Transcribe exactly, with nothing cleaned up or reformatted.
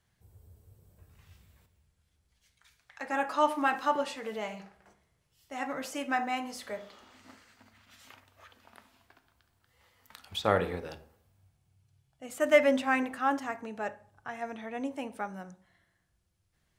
I got a call from my publisher today. They haven't received my manuscript. I'm sorry to hear that. They said they've been trying to contact me, but I haven't heard anything from them.